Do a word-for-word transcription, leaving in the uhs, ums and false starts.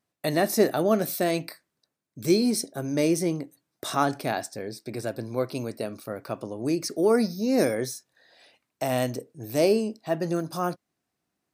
And that's it. I want to thank these amazing podcasters because I've been working with them for a couple of weeks or years, and they have been doing podcasts.